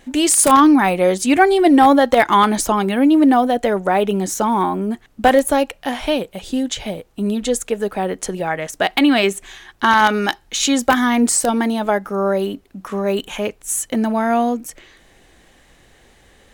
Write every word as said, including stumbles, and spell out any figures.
These songwriters, you don't even know that they're on a song. You don't even know that they're writing a song, but it's like a hit, a huge hit, and you just give the credit to the artist. But anyways, um, she's behind so many of our great, great hits in the world.